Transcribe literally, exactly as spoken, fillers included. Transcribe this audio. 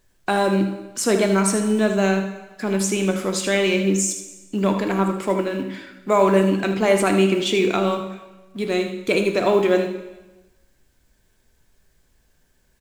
Um, so again, that's another kind of seamer for Australia who's not going to have a prominent role, and, and players like Megan Schutt are, you know, getting a bit older, and